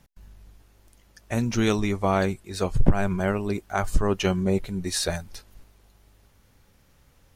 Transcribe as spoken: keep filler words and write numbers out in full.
Andrea Levy is of primarily Afro-Jamaican descent.